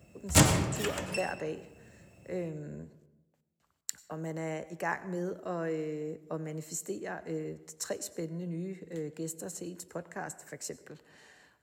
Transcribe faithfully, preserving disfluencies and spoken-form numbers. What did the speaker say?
den samme tur hver dag. Øhm, og man er i gang med at, øh, at manifestere øh, tre spændende nye øh, gæster til ens podcast, for eksempel.